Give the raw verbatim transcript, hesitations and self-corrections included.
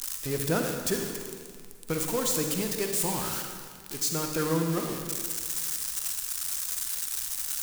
They have done it, too. But of course they can't get far. It's not their own road.